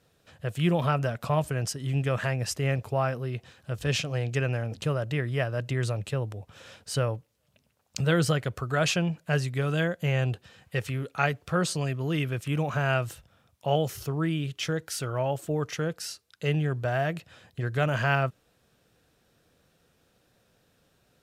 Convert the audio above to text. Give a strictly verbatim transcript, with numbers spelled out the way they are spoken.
If you don't have that confidence that you can go hang a stand quietly, efficiently, and get in there and kill that deer, yeah, that deer's unkillable. So there's like a progression as you go there. And if you, I personally believe if you don't have all three tricks or all four tricks in your bag, you're going to have